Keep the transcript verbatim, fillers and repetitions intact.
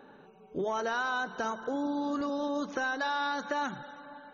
ولا تقولوا ثلاثة